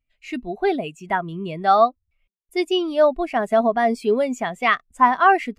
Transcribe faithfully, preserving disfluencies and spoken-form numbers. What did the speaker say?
是不会累积到明年的哦。最近也有不少小伙伴询问小夏，才二十